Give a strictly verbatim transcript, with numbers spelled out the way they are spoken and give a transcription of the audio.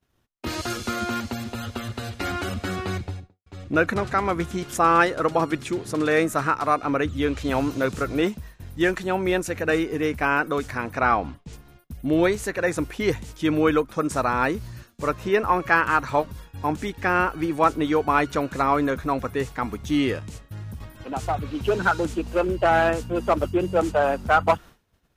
នៅក្នុងកម្មវិធីផ្សាយរបស់វិទ្យុសំឡេងសហរដ្ឋអាមេរិកយើងខ្ញុំនៅព្រឹកនេះយើងខ្ញុំមានសេចក្តីរាយការណ៍ដូចខាងក្រោមមួយសេចក្តីសម្ភាសជាមួយលោកធុនសារាយប្រធានអង្គការអាតហុកអំពីការវិវត្តនយោបាយចុងក្រោយនៅក្នុងប្រទេសកម្ពុជាគណៈបកប្រជាជនហាក់ដូចជាត្រឹមតែធ្វើសម្បទានត្រឹមតែការបោះ